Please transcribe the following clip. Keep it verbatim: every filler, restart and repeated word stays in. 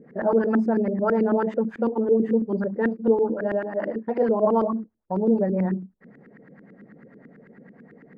أول مثلا هواية إن هو يشوف شغله ويشوف مذاكرته، الحاجة اللي وراه عموما يعني.